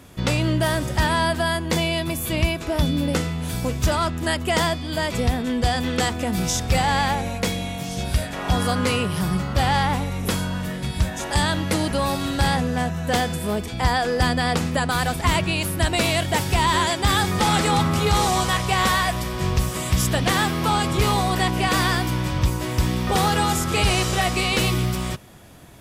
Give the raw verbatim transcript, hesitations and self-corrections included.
Mindent elvenném, mi szépen lép, hogy csak neked legyen, de nekem is kell az a néhány perc, s nem tudom, melletted vagy ellened, de már az egész nem érdekel. Nem vagyok jó neked, s te nem vagy jó nekem. Poros képregény